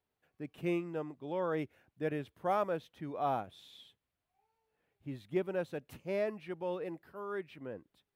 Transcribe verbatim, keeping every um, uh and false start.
the kingdom glory that is promised to us. He's given us a tangible encouragement